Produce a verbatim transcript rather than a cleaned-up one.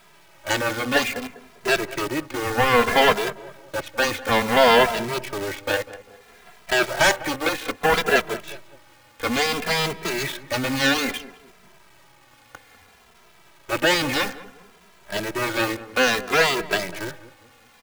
and as a nation dedicated to a world order that's based on law and mutual respect, have actively supported efforts to maintain peace in the Near East. The danger, and it is a very grave danger,